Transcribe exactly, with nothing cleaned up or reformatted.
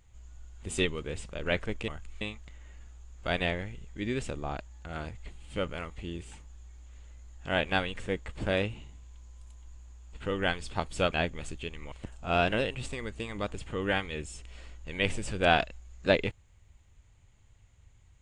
disable this by right clicking or binary. We do this a lot, uh, fill up N O Ps. Alright, now when you click play, the program just pops up, lag message anymore. Uh, another interesting thing about this program is it makes it so that, like, if